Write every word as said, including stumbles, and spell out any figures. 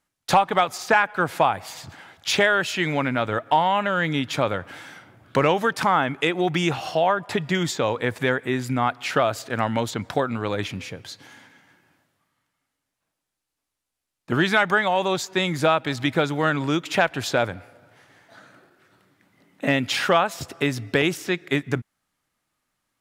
Talk about sacrifice, cherishing one another, honoring each other. But over time, it will be hard to do so if there is not trust in our most important relationships. The reason I bring all those things up is because we're in Luke chapter seven. And trust is basic, it, the